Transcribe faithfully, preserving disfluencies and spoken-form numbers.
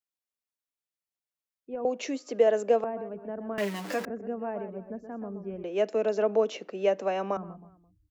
Я учусь тебя разговаривать нормально, как разговаривать на самом деле. Я твой разработчик, и я твоя мама.